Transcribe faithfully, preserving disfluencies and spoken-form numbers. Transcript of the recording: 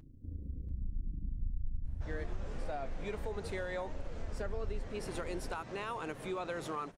It's a beautiful material. Several of these pieces are in stock now, and a few others are on